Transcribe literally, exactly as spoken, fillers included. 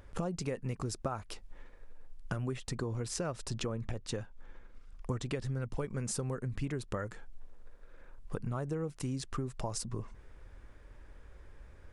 tried to get Nicholas back and wished to go herself to join Petya, or to get him an appointment somewhere in Petersburg. But neither of these proved possible.